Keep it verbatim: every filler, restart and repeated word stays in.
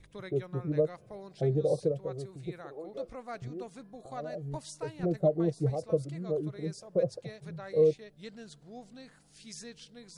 regionalnego, a w połączeniu z sytuacją w Iraku doprowadził do wybuchu, a nawet powstania tego państwa islamskiego, które jest obecnie, wydaje się, jednym z głównych fizycznych